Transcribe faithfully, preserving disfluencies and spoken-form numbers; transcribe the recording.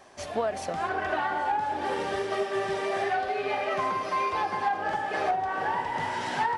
Esfuerzo.